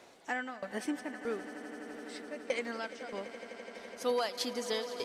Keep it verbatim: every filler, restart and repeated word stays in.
I don't know. That seems kind of rude. She could get in a lot of trouble. So what? She deserves it.